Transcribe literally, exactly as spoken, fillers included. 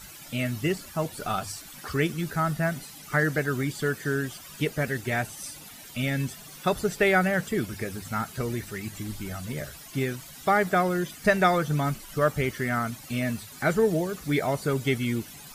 And this helps us create new content, hire better researchers, get better guests, and helps us stay on air too, because it's not totally free to be on the air. Give five dollars, ten dollars a month to our Patreon, and as a reward, we also give you